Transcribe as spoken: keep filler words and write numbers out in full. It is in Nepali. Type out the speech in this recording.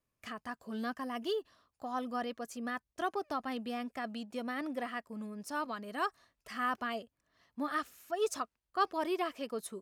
खाता खोल्नका लागि कल गरेपछि मात्र पो तपाईँ ब्याङ्कका विद्यमान ग्राहक हुनुहुन्छ भनेर थाहा पाएँ। म आफै छक्क परिराखेको छु।